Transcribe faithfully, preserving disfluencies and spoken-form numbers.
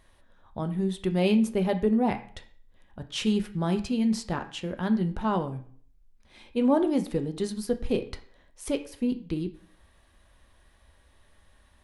on whose domains they had been wrecked, a chief mighty in stature and in power. In one of his villages was a pit, six feet deep,